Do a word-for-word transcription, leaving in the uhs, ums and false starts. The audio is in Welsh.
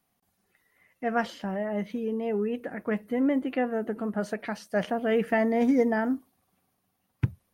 Efallai aeth hi i newid ac wedyn mynd i gerdded o gwmpas y castell ar ei phen ei hunan.